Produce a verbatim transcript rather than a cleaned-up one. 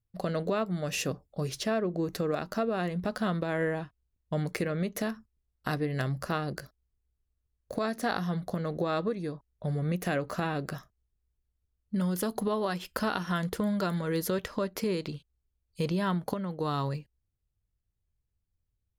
mukono gwa bumosho ohikye aha ruguuto rwa Kabale mpaka Mbarara omu kilomita abiri na mukaaga. Kwata aha mukono gwa buryo omu mita rukaaga. Nooza kuba wahika aha Ntungamo Resort Hotel eri aha mukono gwawe.